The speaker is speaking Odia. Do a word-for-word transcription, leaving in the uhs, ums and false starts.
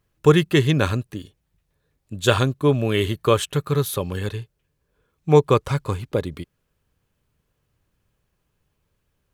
ପରି କେହି ନାହାନ୍ତି, ଯାହାଙ୍କୁ ମୁଁ ଏହି କଷ୍ଟକର ସମୟରେ ମୋ କଥା କହିପାରିବି।